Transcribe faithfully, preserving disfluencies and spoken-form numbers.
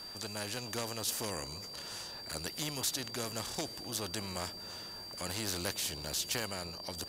The Nigerian Governors Forum and the Imo State Governor Hope Uzodimma on his election as chairman of the